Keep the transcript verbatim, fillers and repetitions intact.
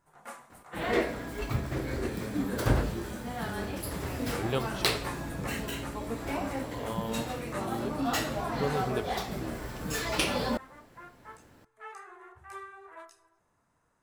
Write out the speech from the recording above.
불량식. 어, 이거는 근데